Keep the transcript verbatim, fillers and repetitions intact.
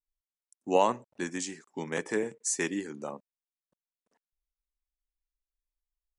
Wan li dijî hikûmetê serî hildan